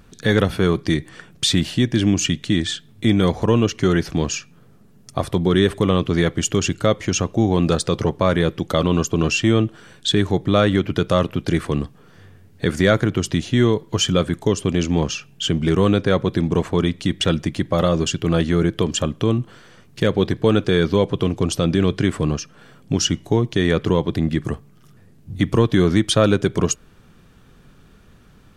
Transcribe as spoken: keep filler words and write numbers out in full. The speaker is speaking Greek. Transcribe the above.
έγραφε ότι «ψυχή της μουσικής είναι ο χρόνος και ο ρυθμός». Αυτό μπορεί εύκολα να το διαπιστώσει κάποιος ακούγοντας τα τροπάρια του Κανόνος των Οσίων σε ηχοπλάγιο του τετάρτου τρίφωνο. Ευδιάκριτο στοιχείο ο συλλαβικός τονισμός συμπληρώνεται από την προφορική ψαλτική παράδοση των αγιοριτών ψαλτών και αποτυπώνεται εδώ από τον Κωνσταντίνο Τρίφωνος, μουσικό και ιατρό από την Κύπρο. Η πρώτη οδή ψάλεται προς